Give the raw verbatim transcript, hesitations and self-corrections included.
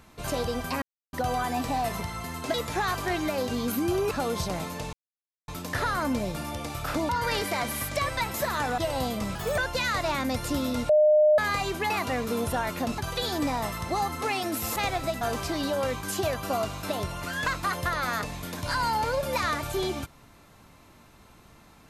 Go on ahead. Be proper ladies, composure. Calmly. Cool. Always a step at sorrow game. Look out, Amity. I never lose our comp. Athena will bring set of the go to your tearful face. Ha ha ha! Oh, naughty.